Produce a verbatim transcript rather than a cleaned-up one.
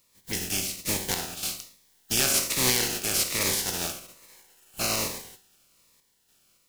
with these two terms, S Q L, S Q L Server. Uh,